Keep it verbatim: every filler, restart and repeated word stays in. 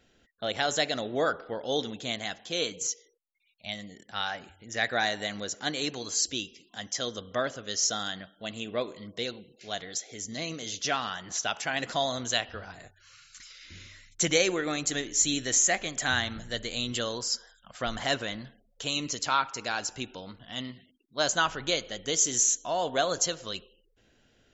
Like, how's that going to work? We're old and we can't have kids. And uh, Zechariah then was unable to speak until the birth of his son, when he wrote in big letters, his name is John. Stop trying to call him Zechariah. Today we're going to see the second time that the angels from heaven came to talk to God's people. And let's not forget that this is all relatively